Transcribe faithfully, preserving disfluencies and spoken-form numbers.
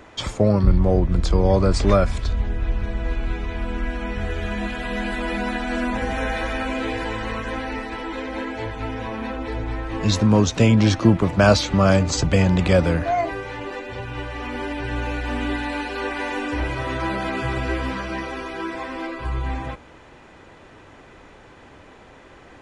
form and mold until all that's left is the most dangerous group of masterminds to band together.